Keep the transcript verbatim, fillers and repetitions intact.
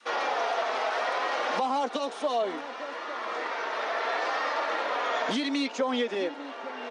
Bahar Toksoy. yirmi iki on yedi.